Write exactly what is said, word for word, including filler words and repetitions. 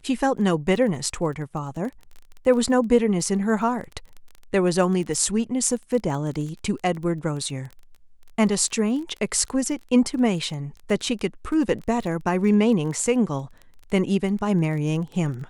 She felt no bitterness toward her father. There was no bitterness in her heart. There was only the sweetness of fidelity to Edward Rozier, and a strange, exquisite intimation that she could prove it better by remaining single than even by marrying him.